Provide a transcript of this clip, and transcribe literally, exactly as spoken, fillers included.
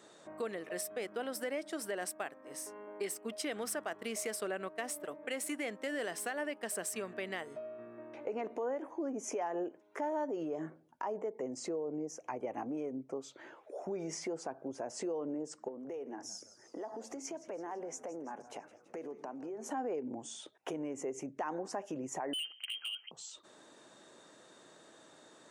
con el respeto a los derechos de las partes. Escuchemos a Patricia Solano Castro, presidente de la Sala de Casación Penal. En el Poder Judicial, cada día hay detenciones, allanamientos, juicios, acusaciones, condenas. La justicia penal está en marcha, pero también sabemos que necesitamos agilizar los procesos.